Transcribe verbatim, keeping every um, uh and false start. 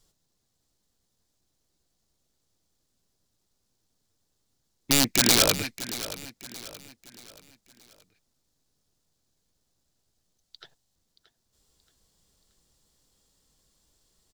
Hum, tô ligado, tô ligado, tô ligado, tô ligado, tô ligado.